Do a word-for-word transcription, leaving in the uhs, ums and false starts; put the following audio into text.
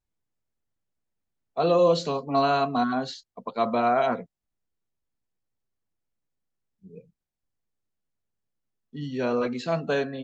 Halo, selamat malam Mas. Apa kabar? Iya, Iya, lagi santai nih.